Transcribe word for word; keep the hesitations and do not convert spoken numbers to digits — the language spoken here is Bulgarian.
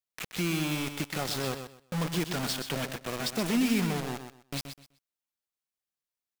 ти, ти каза магията на световните първенства. Винаги имало